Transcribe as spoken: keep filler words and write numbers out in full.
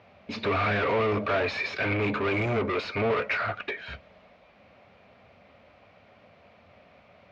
is to higher oil prices and make renewables more attractive.